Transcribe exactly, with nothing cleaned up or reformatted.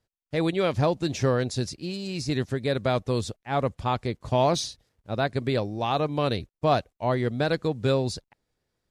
Hey, when you have health insurance, it's easy to forget about those out-of-pocket costs. Now, that could be a lot of money, but are your medical bills